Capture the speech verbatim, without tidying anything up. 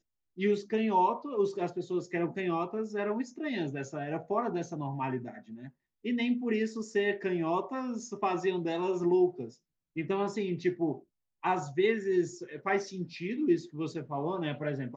E os canhotos, as pessoas que eram canhotas eram estranhas, dessa, era fora dessa normalidade, né? E nem por isso ser canhotas faziam delas loucas. Então, assim, tipo, às vezes faz sentido isso que você falou, né? Por exemplo,